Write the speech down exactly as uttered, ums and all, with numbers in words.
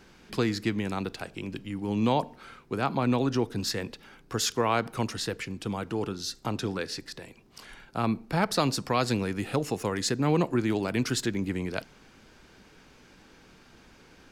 Please give me an undertaking that you will not, without my knowledge or consent, prescribe contraception to my daughters until they're sixteen. Um, perhaps unsurprisingly, the health authority said, no, we're not really all that interested in giving you that.